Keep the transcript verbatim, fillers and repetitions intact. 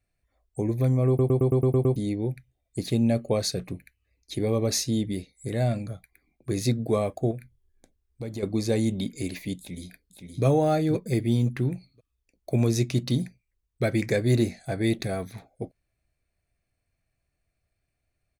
oluvannyuma lw'ekiibo eky'ennaku asatu kye baba basiibye era nga bwe ziggwaako bajaguza Yidi el-Fitri. Bawaayo ebintu ku muzikiti babigabire abeetaavu.